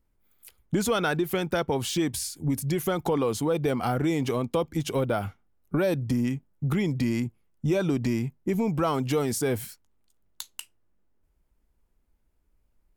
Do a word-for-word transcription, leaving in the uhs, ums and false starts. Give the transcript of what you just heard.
This one na different type of shapes with different colors wey dem arrange on top each other. Red dey, green dey, yellow dey, even brown join sef.